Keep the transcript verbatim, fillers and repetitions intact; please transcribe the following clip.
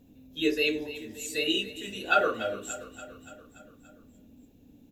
He is able to save to the uttermost